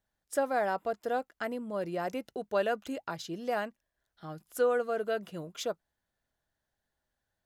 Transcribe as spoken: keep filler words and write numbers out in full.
च वेळापत्रक आनी मर्यादीत उपलब्धी आशिल्ल्यान हांव चड वर्ग घेवंक शक